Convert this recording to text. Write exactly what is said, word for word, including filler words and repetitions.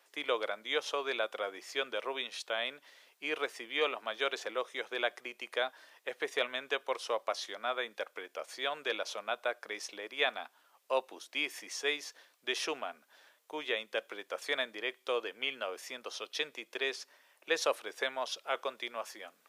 estilo grandioso de la tradición de Rubinstein y recibió los mayores elogios de la crítica, especialmente por su apasionada interpretación de la sonata kreisleriana, opus dieciséis de Schumann, cuya interpretación en directo de mil novecientos ochenta y tres les ofrecemos a continuación.